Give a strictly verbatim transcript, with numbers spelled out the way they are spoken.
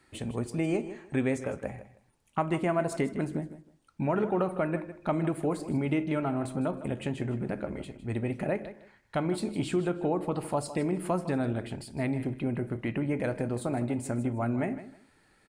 को, इसलिए ये रिवाइज करते हैं। अब देखिए हमारे स्टेटमेंट्स में, model code of conduct come into force immediately on announcement of election schedule by the commission, very very correct. Commission issued the code for the first time in first general elections nineteen fifty one two fifty to, ये गलत है दोस्तों, nineteen seventy one में